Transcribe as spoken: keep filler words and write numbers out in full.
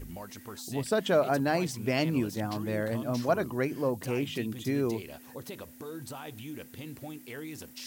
Well, such a, a nice venue down there, and um, what a great location too. Or take a bird's eye view to pinpoint areas of